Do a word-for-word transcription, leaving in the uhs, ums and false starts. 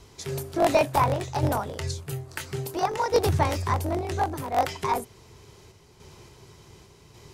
through their talent and knowledge. P M Modi defines Atmanirbhar Bharat as